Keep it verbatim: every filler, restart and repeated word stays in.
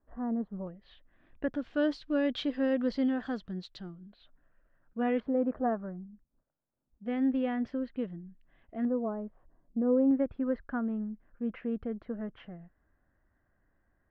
Hannah's voice, but the first word she heard was in her husband's tones. "Where is Lady Clavering?" Then the answer was given, and the wife, knowing that he was coming, retreated to her chair.